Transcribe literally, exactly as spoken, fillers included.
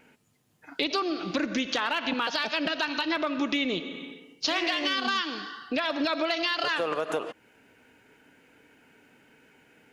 Itu berbicara di masa akan datang. Tanya Bang Budi ini. Saya nggak ngarang, nggak nggak boleh ngarang. Betul betul.